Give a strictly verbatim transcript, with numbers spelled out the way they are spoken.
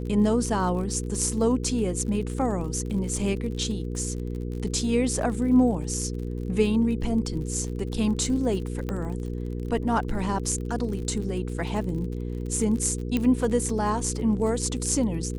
In those hours, the slow tears made furrows in his haggard cheeks, the tears of remorse, vain repentance that came too late for earth, but not perhaps utterly too late for heaven, since, even for this last and worst of sinners,